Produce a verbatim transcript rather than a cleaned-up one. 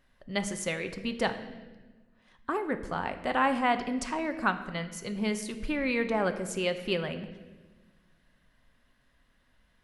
necessary to be done. I replied that I had entire confidence in his superior delicacy of feeling,